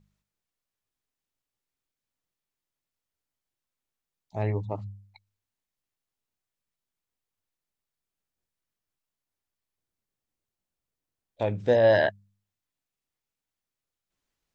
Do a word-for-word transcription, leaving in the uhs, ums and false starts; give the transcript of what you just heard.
ايوه فاهم. طيب آه،